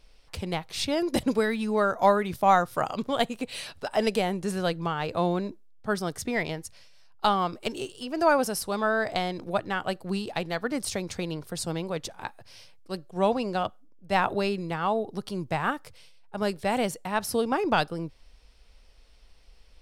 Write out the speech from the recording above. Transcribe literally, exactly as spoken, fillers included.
connection than where you were already far from. Like, and again, this is like my own personal experience. Um, and it, even though I was a swimmer and whatnot, like we, I never did strength training for swimming, which I, like growing up that way now, looking back, I'm like, that is absolutely mind boggling.